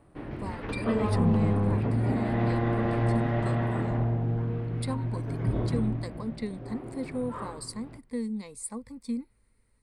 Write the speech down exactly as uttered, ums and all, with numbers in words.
và trở lại Roma vào thứ Hai ngày mười chín tuần qua. Trong buổi tiệc chung tại quảng trường Thánh Phêrô vào sáng thứ Tư ngày sáu tháng chín,